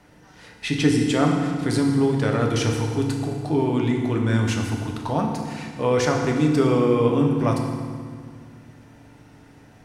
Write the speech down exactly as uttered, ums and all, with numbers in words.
Și ce ziceam? De exemplu, uite, Radu și-a făcut cu, cu linkul meu și-a făcut cont uh, și a primit uh, în platformă